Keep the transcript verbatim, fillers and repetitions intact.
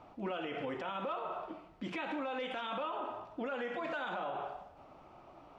ou l'aller pour être en bas, puis quand ou l'aller est en bas, ou l'aller pour être en haut.